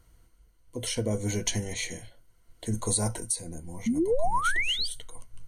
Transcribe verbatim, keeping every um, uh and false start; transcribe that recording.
Potrzeba wyrzeczenia się. Tylko za tę cenę można pokonać to wszystko.